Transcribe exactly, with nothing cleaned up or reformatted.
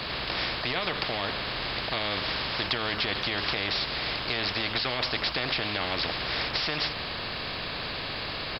The other part of the Durajet gear case is the exhaust extension nozzle. Since